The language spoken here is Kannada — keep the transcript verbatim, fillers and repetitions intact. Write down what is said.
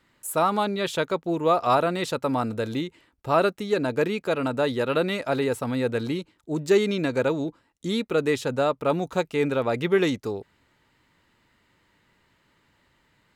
ಸಾಮಾನ್ಯ ಶಕ ಪೂರ್ವ ಆರನೇ ಶತಮಾನದಲ್ಲಿ, ಭಾರತೀಯ ನಗರೀಕರಣದ ಎರಡನೇ ಅಲೆಯ ಸಮಯದಲ್ಲಿ ಉಜ್ಜಯಿನಿ ನಗರವು ಈ ಪ್ರದೇಶದ ಪ್ರಮುಖ ಕೇಂದ್ರವಾಗಿ ಬೆಳೆಯಿತು.